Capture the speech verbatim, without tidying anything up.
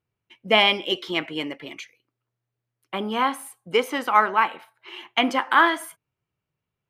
then it can't be in the pantry. And yes, this is our life. And to us,